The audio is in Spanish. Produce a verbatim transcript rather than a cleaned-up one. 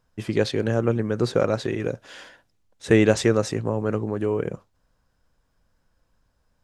modificaciones a los alimentos se van a seguir, a- seguir haciendo así, es más o menos como yo veo.